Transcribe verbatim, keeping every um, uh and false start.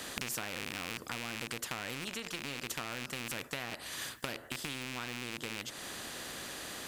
desire, you know, I wanted a guitar, and he did get me a guitar and things like that, but he wanted me to get an education.